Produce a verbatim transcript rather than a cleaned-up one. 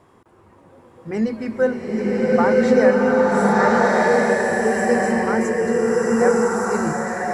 Many people in Berkshire say that music must have meaning.